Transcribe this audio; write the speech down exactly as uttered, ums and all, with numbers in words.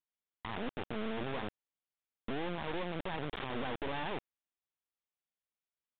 รู้ไงเรื่องมันกลายเป็นข่าวใหญ่ไปแล้ว